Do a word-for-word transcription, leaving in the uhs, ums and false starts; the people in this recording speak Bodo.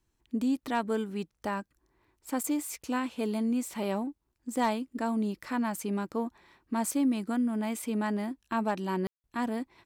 दि ट्राबल विथ डाक, सासे सिख्ला हेलेननि सायाव, जाय गावनि खाना सैमाखौ मासे मेगन नुनाय सैमानो आबाद लानो आरो